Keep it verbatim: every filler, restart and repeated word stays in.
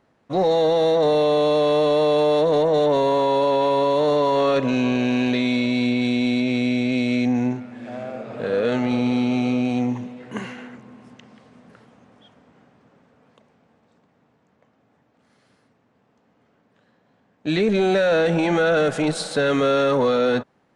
الضالين آمين. لله ما في السماوات